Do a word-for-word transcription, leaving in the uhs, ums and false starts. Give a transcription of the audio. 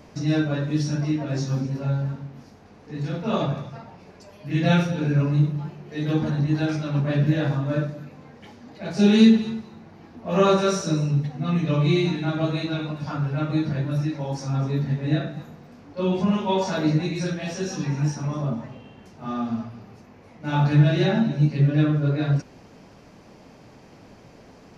Majelis Sati Palestina, the Joto leaders of the Roni, the Jopan leaders of the Pibria Hamlet. Actually, or just Nami Dogi, Nabagi, Nabi, Pimasi, Fox, and Nabi Pibria. So, from the box, I think is a message within some of them. Now, Camelia, he came